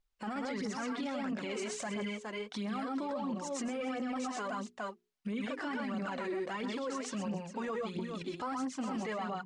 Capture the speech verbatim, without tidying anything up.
ななじゅうさんぎ案が提出され、議案等の説明をやりました。むいかかんにわたる代表質問及び一般質問では、